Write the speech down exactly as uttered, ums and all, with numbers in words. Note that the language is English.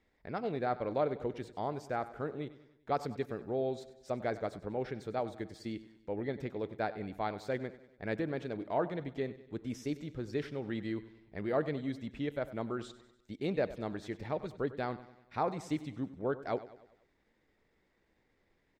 And not only that, but a lot of the coaches on the staff currently got some different roles. Some guys got some promotions, so that was good to see. But we're going to take a look at that in the final segment. And I did mention that we are going to begin with the safety positional review, and we are going to use the P F F numbers, the in-depth numbers here, to help us break down how the safety group worked out